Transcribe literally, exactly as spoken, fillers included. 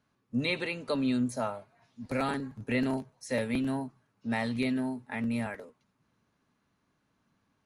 Neighbouring communes are Bran, Breno, Cerveno, Malgeno and Niardo.